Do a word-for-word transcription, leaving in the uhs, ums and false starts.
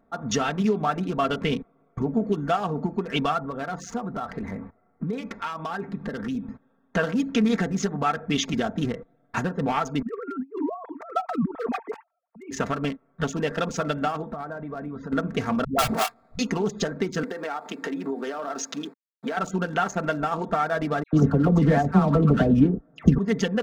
अब जानी और माली इबादतें, हुकूकुल्लाह, हुकूकुल इबाद वगैरह सब दाखिल है। नेक आमाल की तरगीब, तरगीब के लिए एक हदीस मुबारक पेश की जाती है। हजरत मुआज बिन सफर में रसूल अकरम सल्लल्लाहु तआला अलैहि वसल्लम के हमरा एक रोज चलते चलते मैं आपके करीब हो गया और अर्ज की, या रसूल अल्लाह सल्लल्लाहु तआला अलैहि वसल्लम, मुझे ऐसा अमल बताइए कि मुझे जन्नत